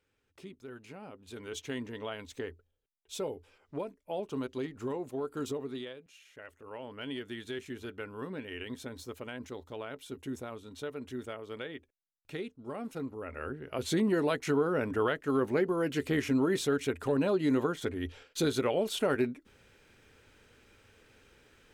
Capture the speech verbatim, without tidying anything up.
keep their jobs in this changing landscape. So, what ultimately drove workers over the edge? After all, many of these issues had been ruminating since the financial collapse of two thousand seven to two thousand eight. Kate Bronfenbrenner, a senior lecturer and director of labor education research at Cornell University, says it all started